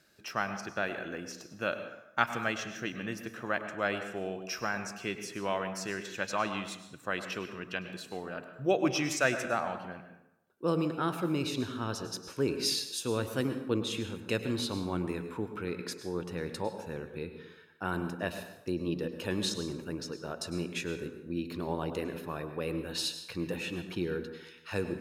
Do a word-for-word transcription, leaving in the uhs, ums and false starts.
the trans debate at least, that affirmation treatment is the correct way for trans kids who are in serious distress. I use the phrase children with gender dysphoria. What would you say to that argument? Well, I mean, affirmation has its place. So I think once you have given someone the appropriate exploratory talk therapy, and if they need it, counselling and things like that, to make sure that we can all identify when this condition appeared, how would